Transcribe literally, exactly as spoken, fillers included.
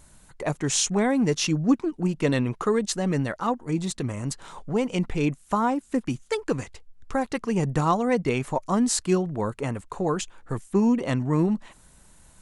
after swearing that she wouldn't weaken and encourage them in their outrageous demands, went and paid five fifty. Think of it! Practically a dollar a day for unskilled work and, of course, her food and room.